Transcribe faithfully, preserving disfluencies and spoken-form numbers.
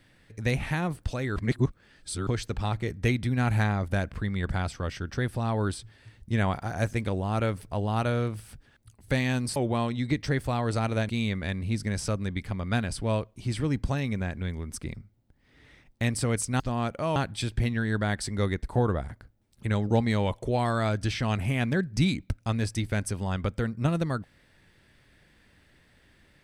They have players who push the pocket. They do not have that premier pass rusher. Trey Flowers, you know, I, I think a lot of a lot of fans, oh, well, you get Trey Flowers out of that scheme and he's going to suddenly become a menace. Well, he's really playing in that New England scheme. And so it's not thought, oh, not just pin your earbacks and go get the quarterback. You know, Romeo Okwara, Deshaun Hand, they're deep on this defensive line, but they're none of them are